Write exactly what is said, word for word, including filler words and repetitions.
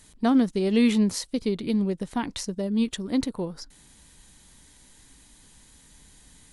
None of the illusions fitted in with the facts of their mutual intercourse.